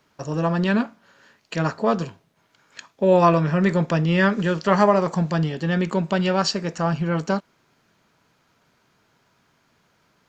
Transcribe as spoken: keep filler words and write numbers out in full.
las dos de la mañana que a las cuatro. O a lo mejor mi compañía, yo trabajaba para dos compañías, yo tenía mi compañía base que estaba en Gibraltar